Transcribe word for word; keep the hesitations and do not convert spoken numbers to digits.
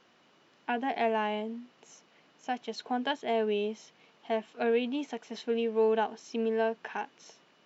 other airlines such as Qantas airways have already successfully rolled out similar cards